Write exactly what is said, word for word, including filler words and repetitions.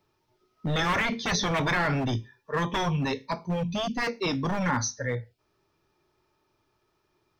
Le orecchie sono grandi, rotonde, appuntite e brunastre.